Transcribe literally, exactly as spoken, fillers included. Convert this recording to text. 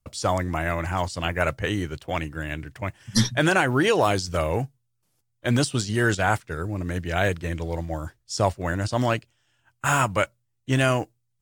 selling my own house and I got to pay you the twenty grand or twenty. And then I realized though, and this was years after when maybe I had gained a little more self-awareness. I'm like, ah, but you know,